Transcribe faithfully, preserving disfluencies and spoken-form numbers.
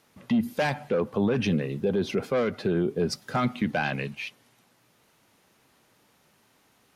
de facto polygyny that is referred to as concubinage.